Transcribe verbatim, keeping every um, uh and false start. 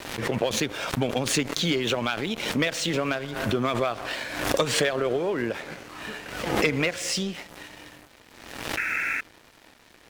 Récompensé. Bon, on sait qui est Jean-Marie. Merci Jean-Marie de m'avoir offert le rôle. Et merci